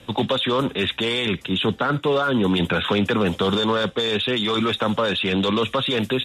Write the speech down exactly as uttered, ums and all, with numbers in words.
preocupación es que él, que hizo tanto daño mientras fue interventor de nueve E P S y hoy lo están padeciendo los pacientes,